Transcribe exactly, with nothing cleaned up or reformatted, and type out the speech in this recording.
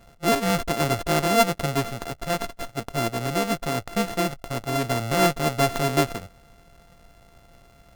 What needs to understand all the conditions attached to the problem in order to appreciate properly the merit of their solution.